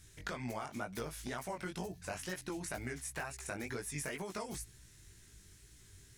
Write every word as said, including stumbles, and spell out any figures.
Comme moi, Matt Duff, il en faut un peu trop. Ça se lève tôt, ça multitask, ça négocie, ça y va au toast.